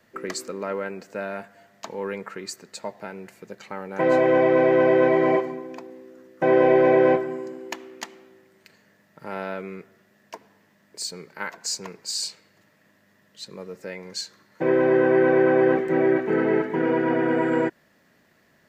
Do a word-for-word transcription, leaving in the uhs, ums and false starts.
Increase the low end there, or increase the top end for the clarinet. Um, some accents, some other things.